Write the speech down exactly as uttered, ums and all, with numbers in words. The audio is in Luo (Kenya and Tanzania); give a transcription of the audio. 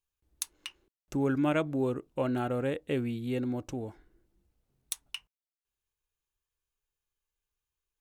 Thuol marabuor onarore e wi yien motwo.